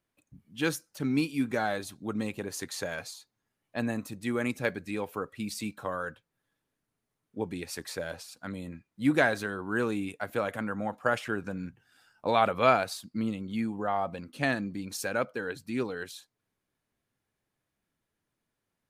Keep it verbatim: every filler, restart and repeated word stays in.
just to meet you guys would make it a success. And then to do any type of deal for a P C card will be a success. I mean, you guys are really, I feel like, under more pressure than a lot of us, meaning you, Rob, and Ken, being set up there as dealers.